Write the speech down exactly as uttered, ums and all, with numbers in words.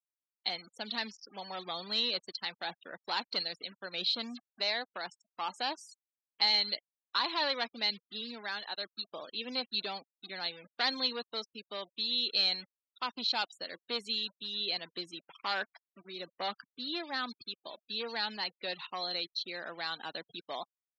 And sometimes when we're lonely, it's a time for us to reflect, and there's information there for us to process. And I highly recommend being around other people, even if you don't, you're not even friendly with those people. Be in coffee shops that are busy, be in a busy park, read a book, be around people, be around that good holiday cheer around other people.